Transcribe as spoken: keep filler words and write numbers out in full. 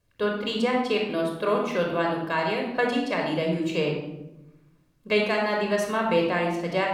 તો ત્રીજા ચેપનો સ્ત્રોત શોધવાનું કાર્ય હજી ચાલી રહ્યું છે. ગઈકાલના દિવસમાં બેતાળીસ હજાર